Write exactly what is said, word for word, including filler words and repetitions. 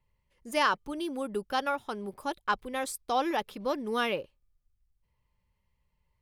যে আপুনি মোৰ দোকানৰ সন্মুখত আপোনাৰ ষ্টল ৰাখিব নোৱাৰে।